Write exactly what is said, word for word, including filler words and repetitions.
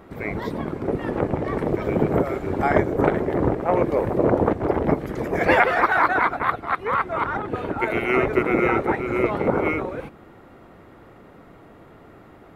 Things. Uh, I I want to go. I don't know.